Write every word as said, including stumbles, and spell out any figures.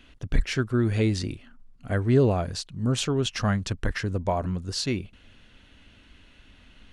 The picture grew hazy. I realized Mercer was trying to picture the bottom of the sea.